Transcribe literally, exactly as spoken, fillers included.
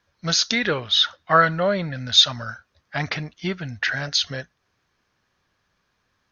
Mosquitoes are annoying in the summer and can even transmit